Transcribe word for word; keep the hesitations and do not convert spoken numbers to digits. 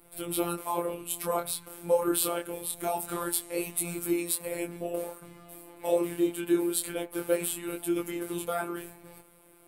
Systems on autos, trucks, motorcycles, golf carts, A T Vs, and more. All you need to do is connect the base unit to the vehicle's battery.